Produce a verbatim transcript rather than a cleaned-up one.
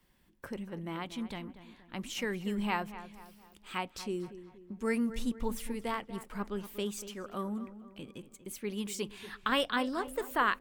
could have imagined. I'm, I'm sure you have had to bring people through that. You've probably faced your own. It, it's, it's really interesting. I, I love the fact